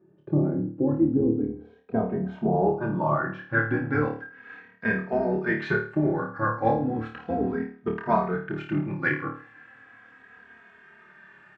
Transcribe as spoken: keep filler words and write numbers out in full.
Time, forty buildings, counting small and large, have been built, and all except four are almost wholly the product of student labor.